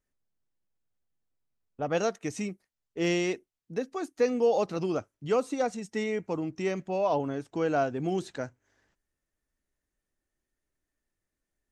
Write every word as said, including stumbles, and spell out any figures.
La verdad que sí. Eh, después tengo otra duda. Yo sí asistí por un tiempo a una escuela de música.